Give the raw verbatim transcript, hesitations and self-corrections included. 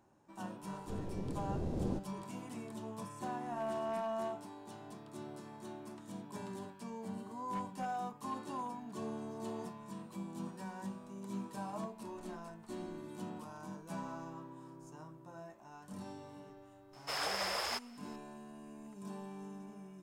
Akan lupa untuk dirimu sayang. Ku tunggu kau, ku tunggu, ku nanti kau, ku nanti, walau sampai akhir.